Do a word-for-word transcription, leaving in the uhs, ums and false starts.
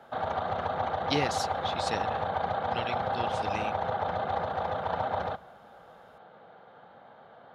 Yes, she said, nodding thoughtfully.